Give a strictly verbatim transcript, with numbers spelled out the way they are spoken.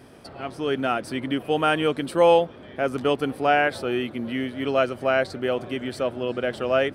Absolutely not. So you can do full manual control, has the built-in flash, so you can use, utilize a flash to be able to give yourself a little bit extra light.